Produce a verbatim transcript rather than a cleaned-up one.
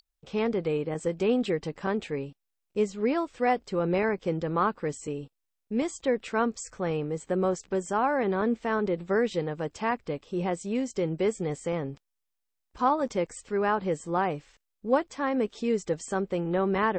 candidate as a danger to country, is real threat to American democracy. Mister Trump's claim is the most bizarre and unfounded version of a tactic he has used in business and politics throughout his life. What time accused of something no matter